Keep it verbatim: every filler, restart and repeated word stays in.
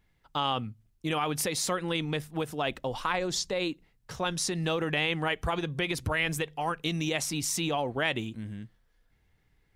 Um, you know, I would say certainly with, with like Ohio State, Clemson, Notre Dame, right? Probably the biggest brands that aren't in the S E C already. Mm-hmm.